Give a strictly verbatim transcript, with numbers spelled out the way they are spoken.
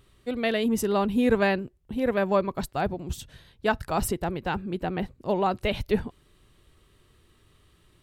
Kyllä meillä ihmisillä on hirveän, hirveän voimakas taipumus jatkaa sitä, mitä, mitä me ollaan tehty.